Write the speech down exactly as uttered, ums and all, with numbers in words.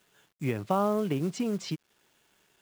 远方临近其